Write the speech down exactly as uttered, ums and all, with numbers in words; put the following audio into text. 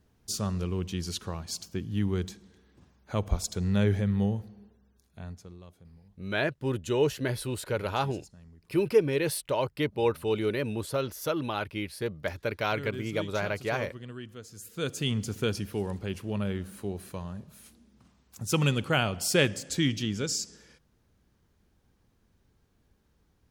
Son, the Lord Jesus Christ, that you would help us to know him more and to love him more. मैं पुरजोश महसूस कर रहा हूँ क्योंकि मेरे स्टॉक के पोर्टफोलियो ने मुसलसल मार्केट से बेहतर कारकर्दगी का मुजाहरा किया है। We're going to read verses thirteen to thirty-four on page ten forty-five. And someone in the crowd said to Jesus,